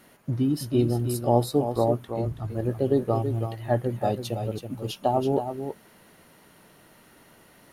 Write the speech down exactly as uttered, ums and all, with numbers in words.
These events also brought in a military government headed by General Gustavo